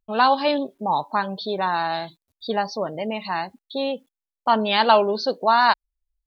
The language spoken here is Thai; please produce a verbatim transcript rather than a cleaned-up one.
เล่าให้หมอฟังทีละทีละส่วนได้ไหมคะที่ตอนเนี้ยเรารู้สึกว่า